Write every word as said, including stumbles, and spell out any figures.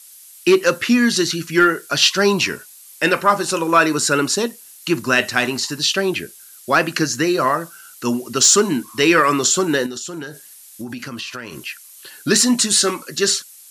it appears as if you're a stranger. And the Prophet sallallahu alaihi wasallam said, give glad tidings to the stranger. Why? Because they are the, the sunnah, they are on the sunnah, and the sunnah will become strange. Listen to some, just